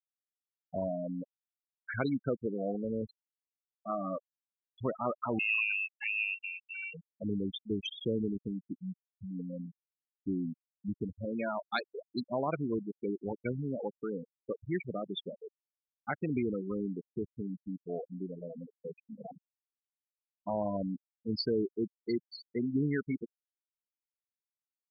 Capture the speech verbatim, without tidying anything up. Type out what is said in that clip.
Um, how do you cope with loneliness? Uh, I, I, I mean, there's there's so many things that you can do. You can hang out. I, a lot of people would just say, well, go hang out with friends. But here's what I discovered. I can be in a room with fifteen people and be the loneliest person. Um, and so it, it's, and you hear people